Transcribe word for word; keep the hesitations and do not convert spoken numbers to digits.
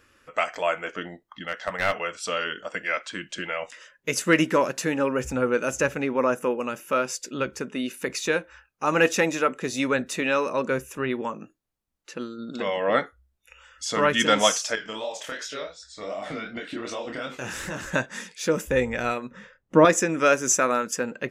back line they've been, you know, coming out with. So I think, yeah, two two nil. It's really got a two nil written over it. That's definitely what I thought when I first looked at the fixture. I'm going to change it up because you went two nil. I'll go three one to Liverpool. All right. So Brighton's... would you then like to take the last fixture so that I don't nick your result again? Sure thing. Um, Brighton versus Southampton.